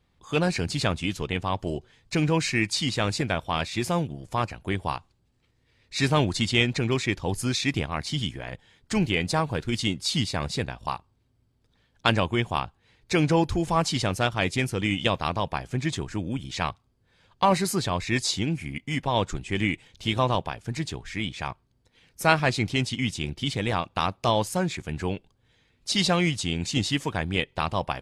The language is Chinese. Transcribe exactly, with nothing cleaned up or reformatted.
河南省气象局昨天发布郑州市气象现代化“十三五”发展规划。“十三五”期间，郑州市投资 十点二七亿元，重点加快推进气象现代化。按照规划，郑州突发气象灾害监测率要达到 百分之九十五 以上，二十四小时晴雨预报准确率提高到 百分之九十 以上，灾害性天气预警提前量达到三十分钟，气象预警信息覆盖面达到百